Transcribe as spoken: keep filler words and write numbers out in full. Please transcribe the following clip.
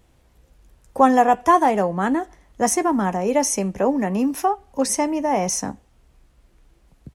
Quan la raptada era humana, la seva mare era sempre una nimfa o semideessa.